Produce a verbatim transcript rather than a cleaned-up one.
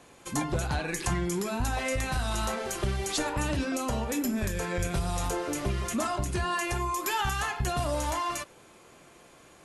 مدارك وهايا شعلو إمها